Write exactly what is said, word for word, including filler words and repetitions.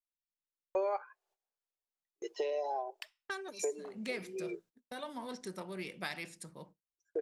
بتاع خلاص فيلم جبته، طالما قلت طابور يبقى عرفته.